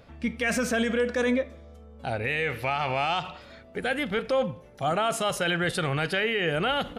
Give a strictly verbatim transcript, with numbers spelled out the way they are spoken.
कि कैसे सेलिब्रेट करेंगे। अरे वाह वाह पिताजी, फिर तो बड़ा सा सेलिब्रेशन होना चाहिए, है ना।